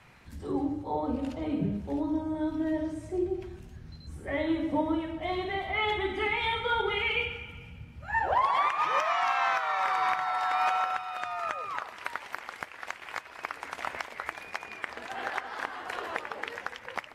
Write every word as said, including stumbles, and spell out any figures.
Do for you, baby, for the love that I see. Say for you, baby, every day of the week.